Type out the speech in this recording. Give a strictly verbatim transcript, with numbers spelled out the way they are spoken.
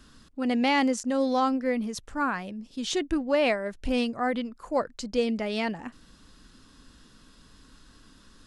When a man is no longer in his prime, he should beware of paying ardent court to Dame Diana.